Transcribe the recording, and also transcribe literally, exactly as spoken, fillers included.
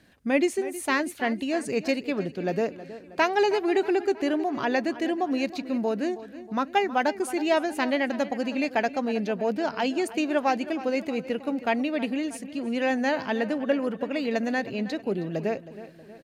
Medicine chance Frontiers எச்சரிக்கை விடுத்துள்ளது. தங்களது வீடுகளுக்கு திரும்பும் அல்லது திரும்ப முயற்சிக்கும் போது மக்கள் வடக்கு சிரியாவில் சண்டை நடந்த பகுதிகளை கடக்க முயன்ற போது ஐஎஸ் தீவிரவாதிகள் புதைத்து வைத்திருக்கும் கன்னிவெடிகளில் சிக்கி உயிரிழந்தனர் அல்லது உடல் உறுப்புகளை இழந்தனர் என்று கூறியுள்ளது.